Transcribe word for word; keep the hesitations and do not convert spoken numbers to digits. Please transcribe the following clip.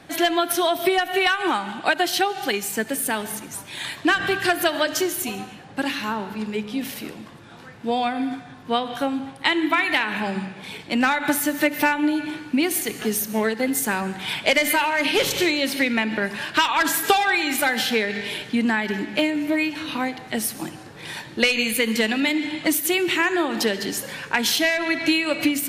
Lemo to Ofia Fianga, or the showplace at the Southeast. Not because of what you see, but how we make you feel. Warm, welcome, and right at home. In our Pacific family, music is more than sound. It is how our history is remembered, how our stories are shared, uniting every heart as one. Ladies and gentlemen, esteemed panel of judges, I share with you a piece